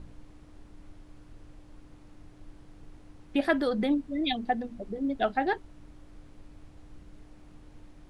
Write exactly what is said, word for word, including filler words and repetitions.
في حد قدامك يعني، او حد مقدم لك او حاجه؟